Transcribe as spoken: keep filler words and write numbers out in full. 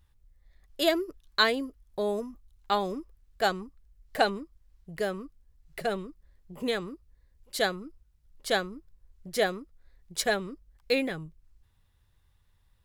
ఎం ఐం ఓం ఔం కం ఖం గం ఘం ఙం చం చం జం ఝం ఞం